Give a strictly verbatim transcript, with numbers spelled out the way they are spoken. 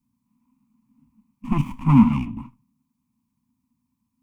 Test five.